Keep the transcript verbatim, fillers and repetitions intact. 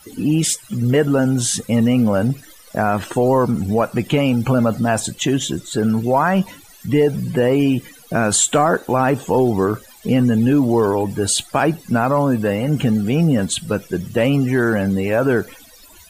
East Midlands in England uh, for what became Plymouth, Massachusetts. And why did they uh, start life over in the New World, despite not only the inconvenience, but the danger and the other